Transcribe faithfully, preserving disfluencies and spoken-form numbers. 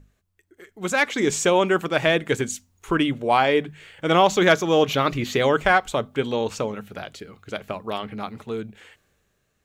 it was actually a cylinder for the head because it's pretty wide. And then also he has a little jaunty sailor cap, so I did a little cylinder for that too because that felt wrong to not include.